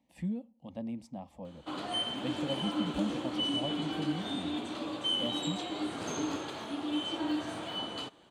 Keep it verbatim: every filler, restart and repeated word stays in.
für Unternehmensnachfolge. Welche drei wichtige Punkte kannst du aus dem heutigen Film mitnehmen? Erstens,